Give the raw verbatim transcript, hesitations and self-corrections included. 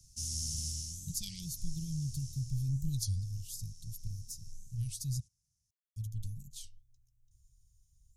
Ocalał z pogromu tylko pewien procent warsztatów pracy. Resztę z... odbudować.